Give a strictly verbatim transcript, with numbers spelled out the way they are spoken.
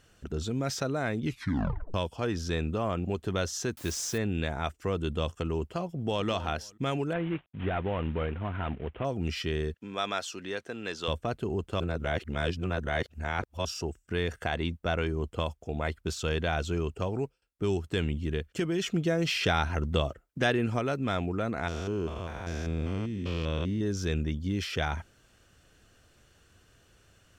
مثلا یک اتاق‌های زندان متوسط سن افراد داخل اتاق بالا هست. معمولا یک جوان با اینها هم اتاق میشه و مسئولیت نظافت اتاق، ندرک مجد و ندرک نرخ، سفره، خرید برای اتاق، کمک به سایر اعضای اتاق رو به عهده میگیره که بهش میگن شهردار. در این حالت معمولا اعضای زندگی شهر